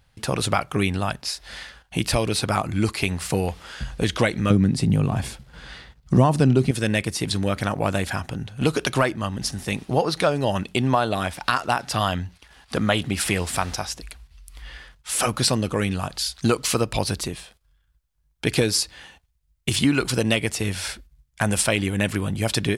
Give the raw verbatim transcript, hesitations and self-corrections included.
He told us about green lights. He told us about looking for those great moments in your life. Rather than looking for the negatives and working out why they've happened, look at the great moments and think, what was going on in my life at that time that made me feel fantastic? Focus on the green lights. Look for the positive. Because if you look for the negative and the failure in everyone, you have to do